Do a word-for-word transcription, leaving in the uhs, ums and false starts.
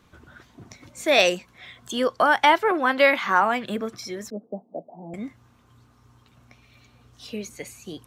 Say, do you ever wonder how I'm able to do this with just a pen? Here's the secret.